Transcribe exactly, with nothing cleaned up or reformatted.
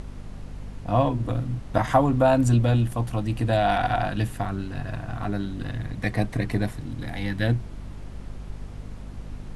اه ب- بحاول بقى انزل بقى الفترة دي كده، الف على ال- على الدكاترة كده في العيادات.